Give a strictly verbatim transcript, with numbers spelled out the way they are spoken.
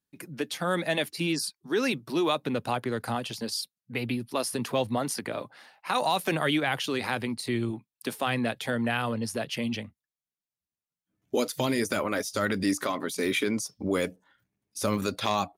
the term N F Ts really blew up in the popular consciousness maybe less than twelve months ago. How often are you actually having to define that term now, and is that changing? What's funny is that when I started these conversations with some of the top